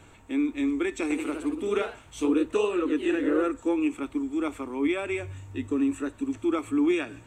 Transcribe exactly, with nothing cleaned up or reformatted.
en, en brechas de infraestructura, sobre todo lo que tiene que ver con infraestructura ferroviaria y con infraestructura fluvial.